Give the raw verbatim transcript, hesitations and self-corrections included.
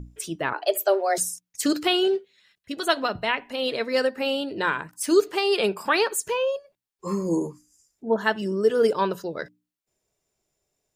teeth out. It's the worst. Tooth pain. People talk about back pain, every other pain. Nah, tooth pain and cramps pain. Ooh, will have you literally on the floor.